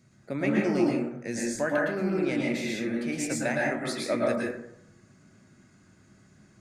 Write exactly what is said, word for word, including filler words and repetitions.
Commingling is particularly an issue in case of bankruptcy of the